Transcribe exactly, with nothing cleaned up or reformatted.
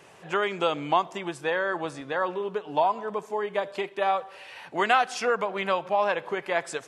During the month he was there, was he there a little bit longer before he got kicked out? We're not sure, but we know Paul had a quick exit.